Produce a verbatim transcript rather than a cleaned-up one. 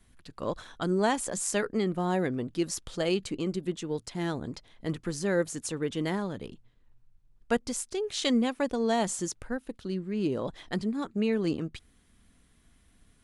unless a certain environment gives play to individual talent and preserves its originality. But distinction, nevertheless, is perfectly real and not merely imputed.